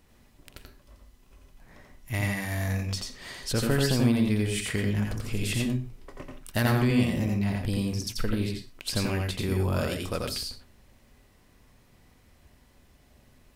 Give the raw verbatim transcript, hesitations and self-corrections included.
And so first thing we need to do is create an application. And I'm doing it in NetBeans. It's pretty similar to uh, Eclipse.